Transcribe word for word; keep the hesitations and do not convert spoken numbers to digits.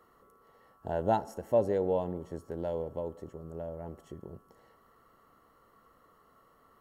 Uh, that's the fuzzier one, which is the lower voltage one, the lower amplitude one.